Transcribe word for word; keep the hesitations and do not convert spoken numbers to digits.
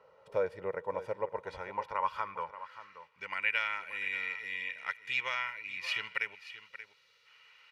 Para decirlo y reconocerlo, porque seguimos trabajando de manera eh, eh, activa y siempre, siempre